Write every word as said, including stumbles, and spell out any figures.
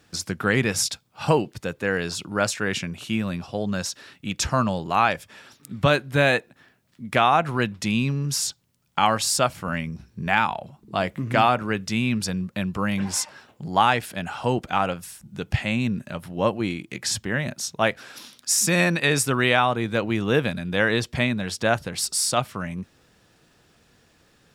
is the greatest hope, that there is restoration, healing, wholeness, eternal life, but that God redeems our suffering now. Like mm-hmm. God redeems and, and brings life and hope out of the pain of what we experience. Like sin is the reality that we live in, and there is pain, there's death, there's suffering.